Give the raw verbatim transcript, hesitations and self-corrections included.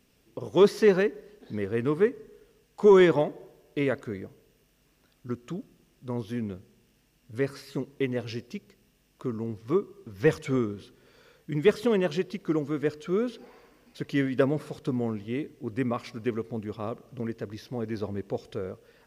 resserré mais rénové, cohérent et accueillant. Le tout dans une version énergétique que l'on veut vertueuse. Une version énergétique que l'on veut vertueuse, ce qui est évidemment fortement lié aux démarches de développement durable dont l'établissement est désormais porteur,